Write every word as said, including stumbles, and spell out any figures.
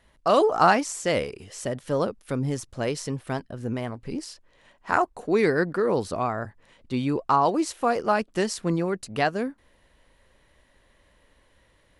"Oh, I say," said Philip from his place in front of the mantelpiece. "How queer girls are. Do you always fight like this when you're together?"